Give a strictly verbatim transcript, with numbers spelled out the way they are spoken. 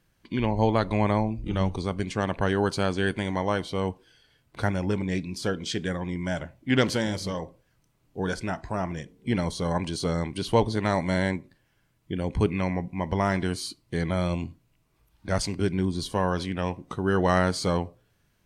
you know, a whole lot going on, you know, because I've been trying to prioritize everything in my life. So kind of eliminating certain shit that don't even matter. You know what I'm saying? So, or that's not prominent, you know, so I'm just, um, just focusing out, man, you know, putting on my, my blinders and, um, got some good news as far as, you know, career wise. So